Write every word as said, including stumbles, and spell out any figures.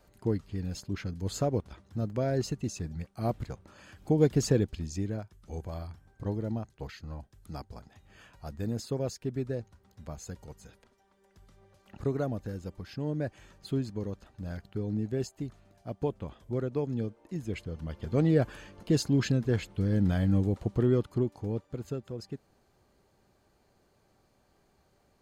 кој ќе не слушат во сабота на дваесет и седми април, кога ќе се репризира оваа програма точно на плане. А денес ова ќе биде Васе Коцев. Програмата ја започнуваме со изборот на актуелни вести, а потоа во редовниот извештај од Македонија ќе слушнете што е најново по првиот круг од претседателските